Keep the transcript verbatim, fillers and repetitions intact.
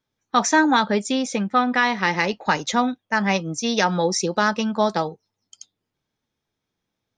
學生話佢知聖芳街係喺葵涌，但係唔知有冇小巴經嗰度